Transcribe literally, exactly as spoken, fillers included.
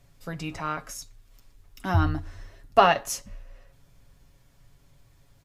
for detox. Um, but